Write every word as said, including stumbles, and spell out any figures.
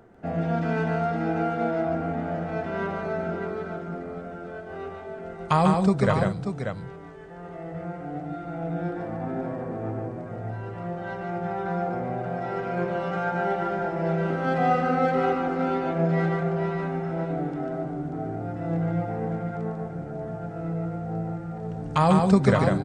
Autogram. Autogram. Autogram.